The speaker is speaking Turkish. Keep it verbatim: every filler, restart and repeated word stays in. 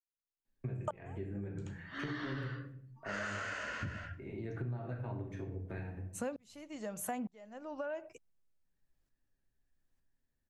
Gezemedim yani gezemedim. Çok böyle e, yakınlarda kaldım çoğunlukla yani. Sana bir şey diyeceğim. Sen genel olarak